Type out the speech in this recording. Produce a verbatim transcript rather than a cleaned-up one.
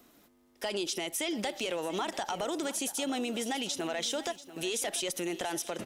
Конечная цель – до первого марта оборудовать системами безналичного расчета весь общественный транспорт.